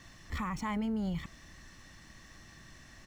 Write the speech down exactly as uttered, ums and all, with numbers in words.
ค่ะใช่ไม่มีค่ะ